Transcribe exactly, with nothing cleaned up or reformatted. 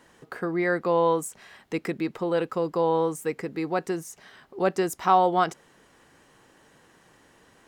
career goals. They could be political goals. They could be, what does what does Powell want?